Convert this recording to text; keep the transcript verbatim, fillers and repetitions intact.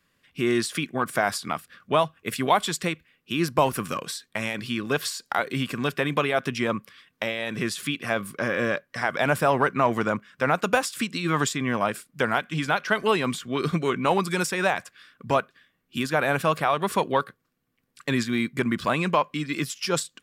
his feet weren't fast enough. Well, if you watch his tape, he's both of those, and he lifts. Uh, he can lift anybody out the gym, and his feet have uh, have N F L written over them. They're not the best feet that you've ever seen in your life. They're not. He's not Trent Williams. No one's going to say that, but he's got N F L caliber footwork, and he's going to be playing in. It's just